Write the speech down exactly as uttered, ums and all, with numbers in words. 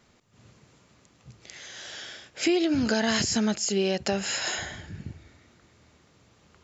фильм гора самоцветов